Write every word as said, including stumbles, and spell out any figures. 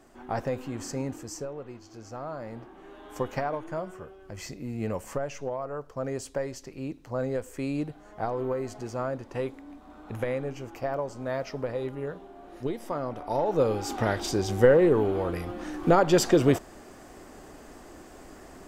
I think you've seen facilities designed for cattle comfort. I've seen, you know, fresh water, plenty of space to eat, plenty of feed, alleyways designed to take advantage of cattle's natural behavior. We found all those practices very rewarding, not just because we